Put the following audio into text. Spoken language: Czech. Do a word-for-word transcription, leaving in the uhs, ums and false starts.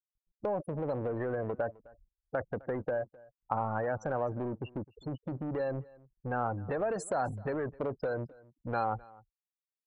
No, co jsme tam zažili, nebo tak, tak se ptejte. A já se na vás budu těšit příští týden na devadesát devět procent na